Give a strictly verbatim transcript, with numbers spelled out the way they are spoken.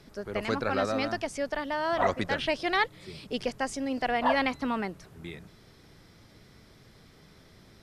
Pero tenemos conocimiento que ha sido trasladada al, al hospital, hospital regional sí. y que está siendo intervenida en este momento. Bien.